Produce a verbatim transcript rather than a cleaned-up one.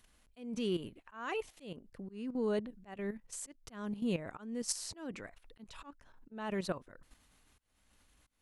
Indeed, I think we would better sit down here on this snowdrift and talk matters over.